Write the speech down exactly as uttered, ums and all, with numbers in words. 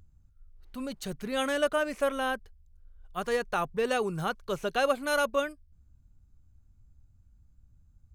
तुम्ही छत्री आणायला का विसरलात? आता या तापलेल्या उन्हात कसं काय बसणार आपण?